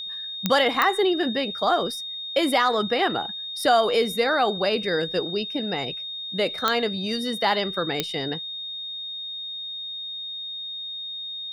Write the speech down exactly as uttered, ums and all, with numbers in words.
but it hasn't even been close, is Alabama. So is there a wager that we can make that kind of uses that information